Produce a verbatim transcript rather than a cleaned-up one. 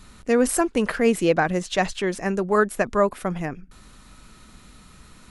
There was something crazy about his gestures and the words that broke from him.